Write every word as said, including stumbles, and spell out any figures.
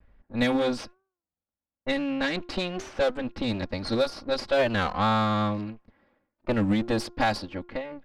and it was in nineteen seventeen, I think. So let's let's start now. Um, I'm gonna read this passage, okay?